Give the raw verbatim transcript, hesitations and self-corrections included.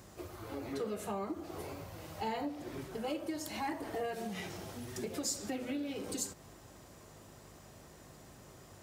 to the farm, and they just had, um, it was, they really just